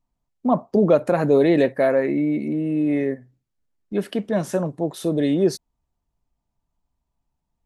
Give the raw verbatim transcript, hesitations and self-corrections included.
uma pulga atrás da orelha, cara, e, e- e eu fiquei pensando um pouco sobre isso.